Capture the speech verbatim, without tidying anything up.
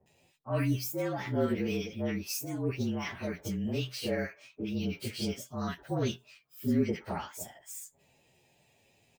Are you still that motivated and are you still working that hard to make sure that your nutrition is on point through the process?